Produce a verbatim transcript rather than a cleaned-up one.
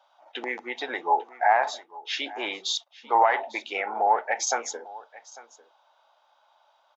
to be vitiligo. As she aged, the white became more extensive.